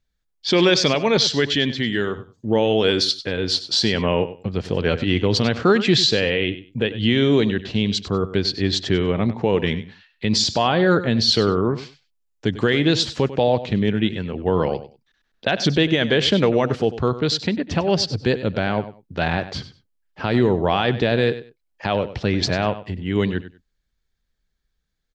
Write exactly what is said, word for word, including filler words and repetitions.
So listen, I want to switch into your role as, as C M O of the Philadelphia Eagles. And I've heard you say that you and your team's purpose is to, and I'm quoting, inspire and serve the greatest football community in the world. That's a big ambition, a wonderful purpose. Can you tell us a bit about that, how you arrived at it, how it plays out in you and your